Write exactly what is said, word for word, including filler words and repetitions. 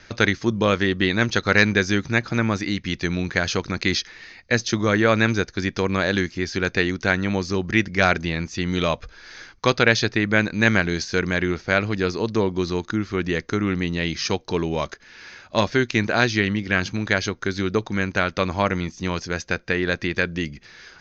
Katari futball vé bé nem csak a rendezőknek, hanem az építő munkásoknak is. Ezt sugallja a nemzetközi torna előkészületei után nyomozó Brit Guardian című lap. Katar esetében nem először merül fel, hogy az ott dolgozó külföldiek körülményei sokkolóak. A főként ázsiai migráns munkások közül dokumentáltan harmincnyolc vesztette életét eddig.